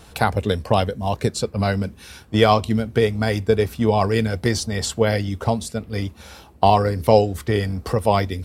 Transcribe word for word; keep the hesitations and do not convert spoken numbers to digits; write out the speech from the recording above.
capital in private markets at the moment. The argument being made that if you are in a business where you constantly are involved in providing